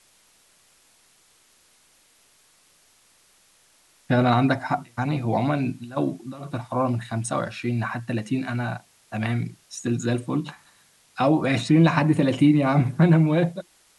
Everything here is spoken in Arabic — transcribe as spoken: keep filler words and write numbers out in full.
فعلا عندك حق، يعني هو عموما لو درجة الحرارة من خمسة وعشرين لحد تلاتين أنا تمام ستيل زي الفل، أو عشرين لحد تلاتين يا عم أنا موافق.